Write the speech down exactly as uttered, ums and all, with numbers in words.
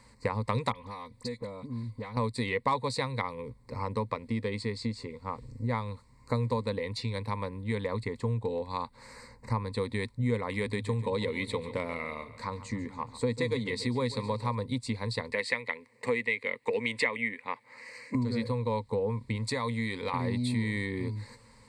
然后等等哈，这个，然后这也包括香港很多本地的一些事情哈，让更多的年轻人他们越了解中国哈，他们就越越来越对中国有一种的抗拒哈，所以这个也是为什么他们一直很想在香港推那个国民教育哈，就是通过国民教育来去